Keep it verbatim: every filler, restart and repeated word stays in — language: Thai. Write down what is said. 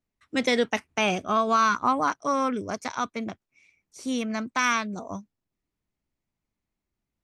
มันจะดูแปลกๆอ้อว่าอ้อว่าเออหรือว่าจะเอาเป็นแบบครีมน้ำตาลเหรอ